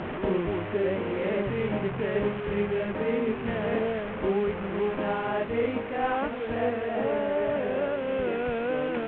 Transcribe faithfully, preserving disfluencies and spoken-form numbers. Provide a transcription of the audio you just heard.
وسيئات تسلم بينا ونهون عليك أحسن.